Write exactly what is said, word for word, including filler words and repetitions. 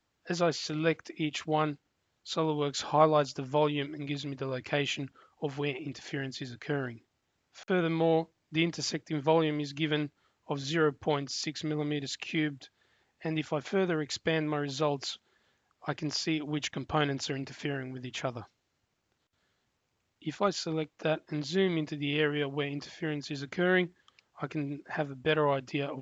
As I select each one, SOLIDWORKS highlights the volume and gives me the location of where interference is occurring. Furthermore, the intersecting volume is given of zero point six millimeters cubed, and if I further expand my results, I can see which components are interfering with each other. If I select that and zoom into the area where interference is occurring, I can have a better idea of